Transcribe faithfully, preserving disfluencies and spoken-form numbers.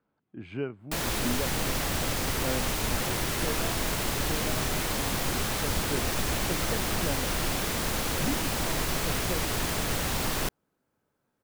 Je vous laisse un excellent, excellent, exceptionnel.